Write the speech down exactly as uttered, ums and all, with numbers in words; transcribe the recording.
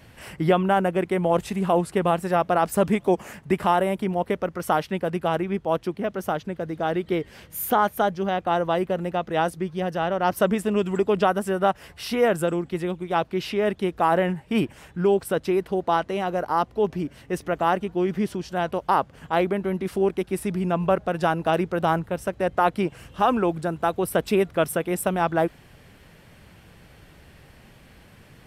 यमुनानगर के mortuary house के बाहर से, जहां पर आप सभी को दिखा रहे हैं कि मौके पर प्रशासनिक अधिकारी भी पहुंच चुके हैं। प्रशासनिक अधिकारी के साथ साथ जो है कार्रवाई करने का प्रयास भी किया जा रहा है। और आप सभी से न्यूज़ वीडियो को ज़्यादा से ज़्यादा शेयर ज़रूर कीजिएगा, क्योंकि आपके शेयर के कारण ही लोग सचेत हो पाते हैं। अगर आपको भी इस प्रकार की कोई भी सूचना है तो आप आई बी एन ट्वेंटी फोर के किसी भी नंबर पर जानकारी प्रदान कर सकते हैं, ताकि हम लोग जनता को सचेत कर सके। इस समय आप लाइव